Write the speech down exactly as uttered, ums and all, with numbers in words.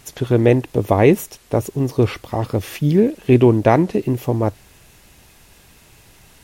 Experiment beweist, dass unsere Sprache viel redundante Informationen